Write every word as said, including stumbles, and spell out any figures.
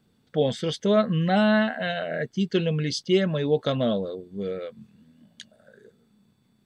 спонсорство на титульном листе моего канала в